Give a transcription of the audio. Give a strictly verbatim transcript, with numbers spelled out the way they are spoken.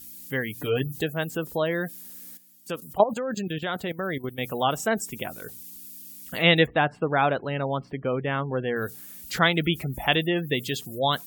very good defensive player. So Paul George and DeJounte Murray would make a lot of sense together. And if that's the route Atlanta wants to go down, where they're trying to be competitive, they just want